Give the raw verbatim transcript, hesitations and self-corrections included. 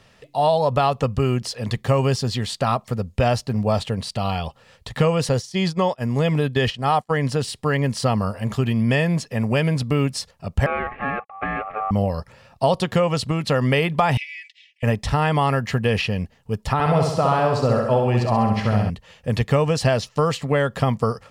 All about the boots, and Tecovas is your stop for the best in Western style. Tecovas has seasonal and limited edition offerings this spring and summer, including men's and women's boots, apparel, and more. All Tecovas boots are made by hand in a time-honored tradition with timeless styles that are always on trend. And Tecovas has first wear comfort